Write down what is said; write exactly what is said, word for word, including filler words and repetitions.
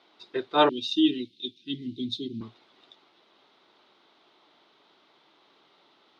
Et ta arvas siiralt, et Hammond on surnud?